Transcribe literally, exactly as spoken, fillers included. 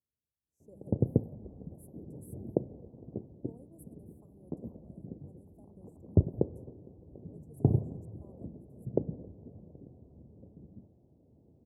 Shit hit the fan, decided to sleep. Roy was in a fire tower when a thunderstorm hit, which was a huge problem because